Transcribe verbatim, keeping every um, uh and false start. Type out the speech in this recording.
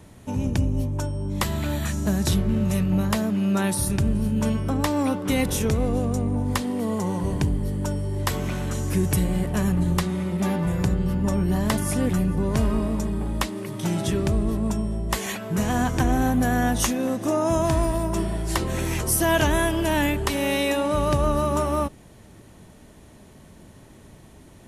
아직 내 맘 알 수는 없겠죠. 그대 아니라면 몰랐을 행복이죠. 나 안아주고 사랑할게요.